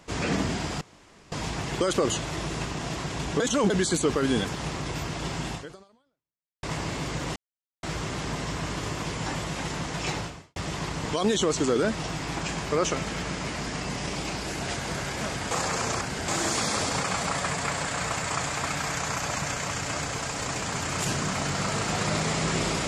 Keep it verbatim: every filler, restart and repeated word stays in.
Товарищ Павлович, вы что вы объясните свое поведение? Это нормально? Вам нечего сказать, да? Хорошо.